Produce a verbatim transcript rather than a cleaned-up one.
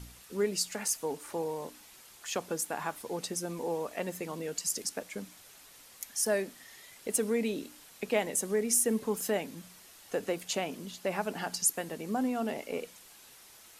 really stressful for shoppers that have autism or anything on the autistic spectrum. So it's a really, again, it's a really simple thing that they've changed. They haven't had to spend any money on it. It